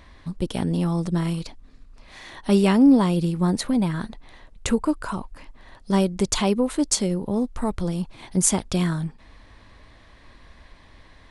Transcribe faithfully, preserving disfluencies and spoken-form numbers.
began the old maid. "A young lady once went out, took a cock, laid the table for two all properly, and sat down.